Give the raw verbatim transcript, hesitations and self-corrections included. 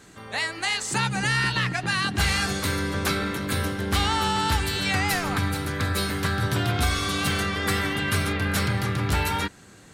And there's something I like about that. Oh, yeah.